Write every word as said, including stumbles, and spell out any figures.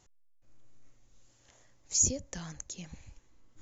все танки